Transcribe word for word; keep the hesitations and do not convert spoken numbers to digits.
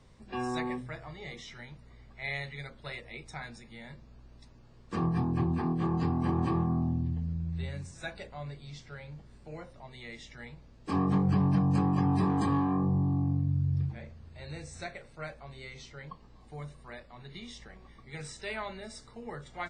second fret on the A string, and you're going to play it eight times again. Then second on the E string, fourth on the A string. Okay, and then second fret on the A string, fourth fret on the D string. You're going to stay on this chord twice.